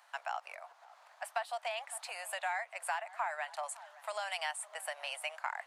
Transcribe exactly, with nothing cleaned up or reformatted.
on Bellevue. A special thanks to Zadart Exotic Car Rentals for loaning us this amazing car.